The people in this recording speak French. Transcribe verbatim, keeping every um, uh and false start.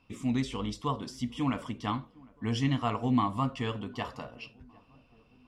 est fondé sur l'histoire de Scipion l'Africain, le général romain vainqueur de Carthage.